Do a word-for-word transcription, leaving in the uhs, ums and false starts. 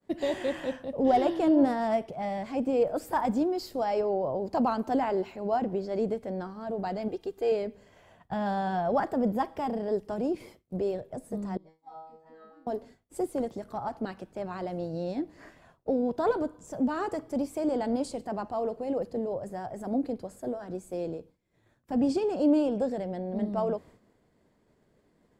ولكن هيدي قصة قديمة شوي، وطبعا طلع الحوار بجريدة النهار وبعدين بكتاب. وقتها بتذكر الطريف بقصة هاللقاء، سلسلة لقاءات مع كتاب عالميين، وطلبت بعثت رسالة للناشر تبع باولو كويلو، قلت له إذا إذا ممكن توصل له هالرسالة. فبيجيني إيميل دغري من من باولو